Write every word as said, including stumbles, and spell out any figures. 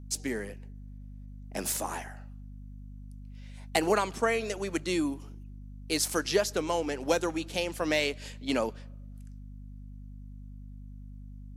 Spirit, and fire. And what I'm praying that we would do is for just a moment, whether we came from a, you know,